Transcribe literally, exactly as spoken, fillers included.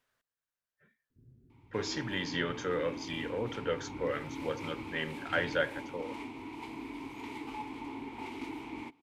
Possibly the author of the Orthodox poems was not named Isaac at all.